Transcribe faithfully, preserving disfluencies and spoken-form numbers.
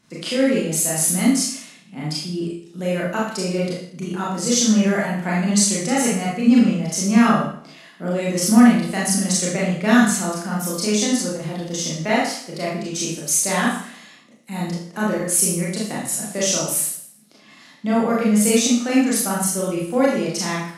security assessment, and he later updated the opposition leader and Prime Minister-designate Benjamin Netanyahu. Earlier this morning, Defense Minister Benny Gantz held consultations with the head of the Shin Bet, the Deputy Chief of Staff, and other senior defense officials. No organization claimed responsibility for the attack,